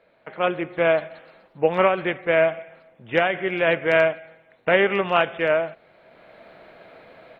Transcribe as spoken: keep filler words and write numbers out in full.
చక్రాలు తిప్పా, బొంగరాలు తిప్పా, జాకీలు లేపా, టైర్లు మార్చా.